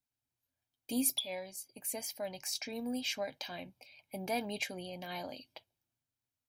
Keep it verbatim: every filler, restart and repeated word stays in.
These pairs exist for an extremely short time and then mutually annihilate.